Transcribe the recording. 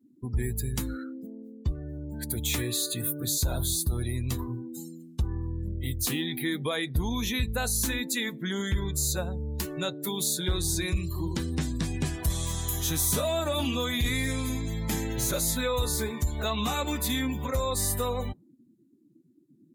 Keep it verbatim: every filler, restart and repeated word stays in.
убитих, хто честі вписав сторінку, і тільки байдужі та ситі плюються на ту сльозинку. Чи соромно їм за сльози, та мабуть їм просто